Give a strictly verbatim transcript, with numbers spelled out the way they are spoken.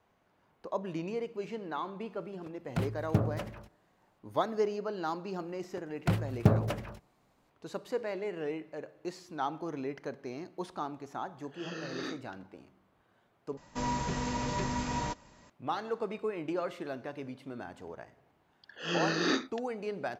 तो अब linear equation नाम भी कभी हमने पहले करा हुआ है, वन वेरिएबल नाम भी हमने इससे रिलेटेड पहले करा हुआ है। तो सबसे पहले इस नाम को रिलेट करते हैं उस काम के साथ जो कि हम पहले से जानते हैं। तो मान लो कभी कोई इंडिया और श्रीलंका के बीच में मैच हो रहा है और टू इंडियन